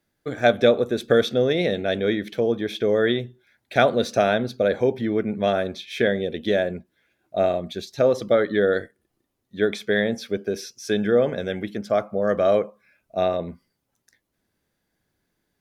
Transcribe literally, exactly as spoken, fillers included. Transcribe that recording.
Have dealt with this personally, and I know you've told your story countless times, but I hope you wouldn't mind sharing it again. Um, just tell us about your your experience with this syndrome, and then we can talk more about um,